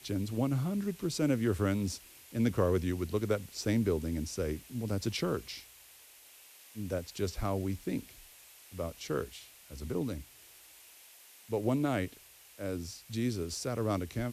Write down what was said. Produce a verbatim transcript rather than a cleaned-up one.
one hundred percent of your friends in the car with you would look at that same building and say, well, that's a church. And that's just how we think about church, as a building. But one night, as Jesus sat around a campfire,